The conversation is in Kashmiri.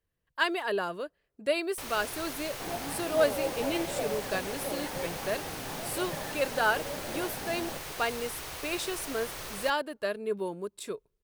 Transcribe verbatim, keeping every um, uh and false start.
امہِ علاوٕ دٔیمِس باسیٚو زِ سُہ روزِ اِننٛگ شروٗع کرنہٕ سۭتۍ بہتر سُہ کِردار یُس تٔمۍ پننِس پیشس منٛز زیادٕ تر نِبومُت چھُ۔